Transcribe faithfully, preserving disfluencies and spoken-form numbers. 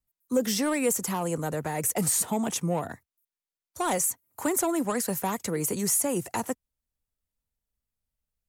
luxurious Italian leather bags, and so much more. Plus, Quince only works with factories that use safe, ethical